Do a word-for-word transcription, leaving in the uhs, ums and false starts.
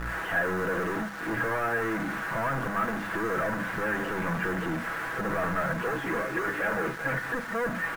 K, whatever it is. If I find the money to do it, I'm very keen on Treaty for the run home. Of course you are. You're a Cowboys fan.